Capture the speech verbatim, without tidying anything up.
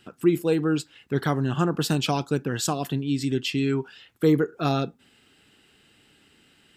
free flavors. They're covered in one hundred percent chocolate. They're soft and easy to chew. Favorite uh,